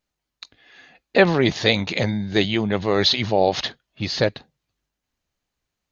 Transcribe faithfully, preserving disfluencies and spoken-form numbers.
"Everything in the universe evolved," he said.